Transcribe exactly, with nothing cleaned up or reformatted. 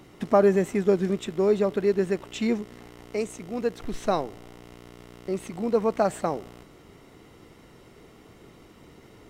Para o exercício dois mil e vinte e dois, de autoria do Executivo, em segunda discussão, em segunda votação.